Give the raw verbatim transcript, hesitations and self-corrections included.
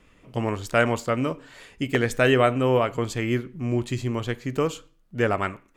como nos está demostrando, y que le está llevando a conseguir muchísimos éxitos de la mano.